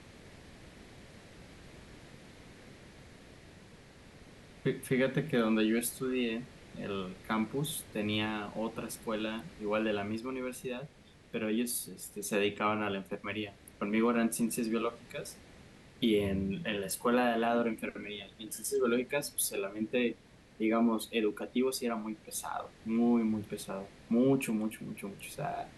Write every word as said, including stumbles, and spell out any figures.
Fí- Fíjate que donde yo estudié, el campus tenía otra escuela igual de la misma universidad, pero ellos este, se dedicaban a la enfermería. Conmigo eran ciencias biológicas y en, en la escuela de al lado era enfermería. En ciencias biológicas, pues el ambiente, digamos, educativo sí era muy pesado, muy, muy pesado. Mucho, mucho, mucho, mucho.